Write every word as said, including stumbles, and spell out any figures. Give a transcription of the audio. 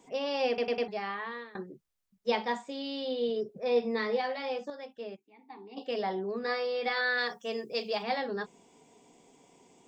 Eh, ya, ya casi eh, nadie habla de eso, de que decían también que la luna era, que el viaje a la luna